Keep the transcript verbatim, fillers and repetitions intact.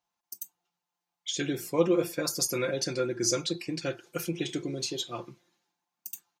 Stell dir vor, du erfährst, dass deine Eltern deine gesamte Kindheit öffentlich dokumentiert haben.